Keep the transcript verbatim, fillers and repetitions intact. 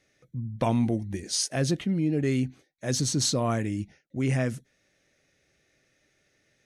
bumbled this. As a community, as a society, we have